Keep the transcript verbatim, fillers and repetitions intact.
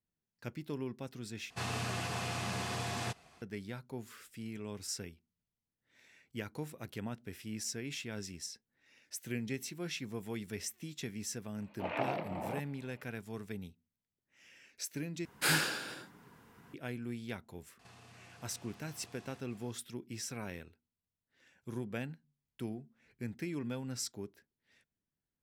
Capitolul patruzeci de Iacov fiilor săi. Iacov a chemat pe fiii săi și a zis: strângeți-vă și vă voi vesti ce vi se va întâmpla în vremile care vor veni. Strângeți-vă ai lui Iacov, ascultați pe tatăl vostru Israel. Ruben, tu, întâiul meu născut,